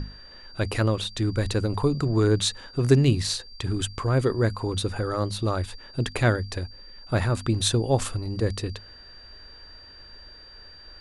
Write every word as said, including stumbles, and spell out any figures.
I cannot do better than quote the words of the niece to whose private records of her aunt's life and character I have been so often indebted.